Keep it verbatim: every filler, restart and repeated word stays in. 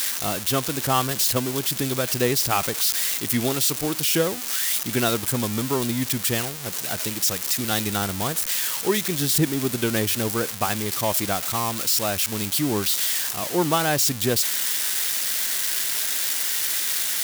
Uh, jump in the comments. Tell me what you think about today's topics. If you want to support the show, you can either become a member on the YouTube channel. I, I think it's like two ninety-nine a month. Or you can just hit me with a donation over at buymeacoffee.com slash winningcures. Uh, or might I suggest...